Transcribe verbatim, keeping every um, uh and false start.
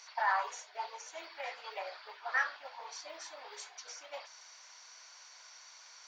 Price venne sempre rieletto con ampio consenso nelle successive